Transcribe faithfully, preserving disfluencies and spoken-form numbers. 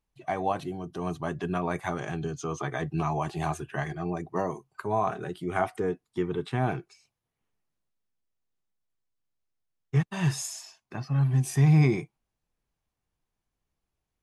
I watched Game of Thrones, but I did not like how it ended. So it's like I'm not watching House of Dragon. I'm like, bro, come on, like you have to give it a chance. Yes, that's what I've been saying.